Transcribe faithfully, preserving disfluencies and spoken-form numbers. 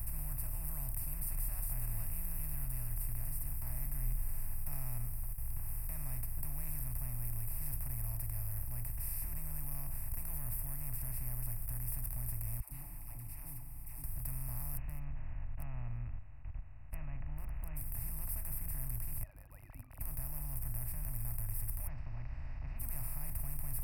more to overall team success than what either, either of the other two guys do. I agree. Um, and like the way he's been playing lately, like he's just putting it all together. Like shooting really well. I think over a four-game stretch he averaged like thirty-six points a game. Like just demolishing. Um, and like looks like he looks like a future M V P candidate. Like with that level of production, I mean not thirty-six points, but like if he can be a high twenty points.